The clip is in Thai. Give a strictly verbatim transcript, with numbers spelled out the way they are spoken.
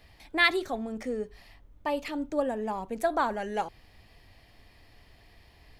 หน้าที่ของมึงคือไปทำตัวหล่อๆเป็นเจ้าบ่าวหล่อๆ